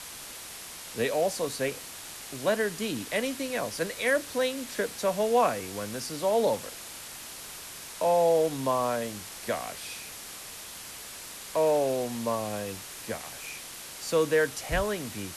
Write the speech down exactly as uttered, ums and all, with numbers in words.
They also say, letter D, anything else? An airplane trip to Hawaii when this is all over. Oh my gosh. Oh my gosh. So they're telling people